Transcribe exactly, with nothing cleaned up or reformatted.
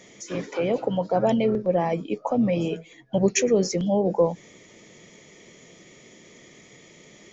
sosiyete yo ku mugabane w'i Burayi ikomeye mu bucuruzi nk'ubwo